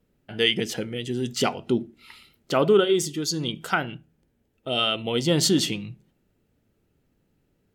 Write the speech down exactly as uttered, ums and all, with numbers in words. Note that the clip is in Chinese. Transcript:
的一个层面，就是角度。角度的意思就是你看呃某一件事情